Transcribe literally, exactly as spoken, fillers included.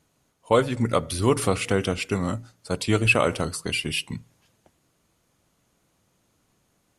Häufig mit absurd verstellter Stimme satirische Alltagsgeschichten.